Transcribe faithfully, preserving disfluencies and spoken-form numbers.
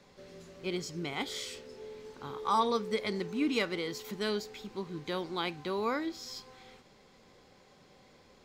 It is mesh. Uh, all of the, and the beauty of it is for those people who don't like doors,